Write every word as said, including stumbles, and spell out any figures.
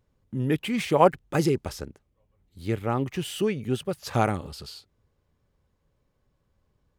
مےٚ چھ یہ شارٹ پزی پسند۔ یہ رنگ چھ سُے یس بہٕ ژھاران ٲسٕس۔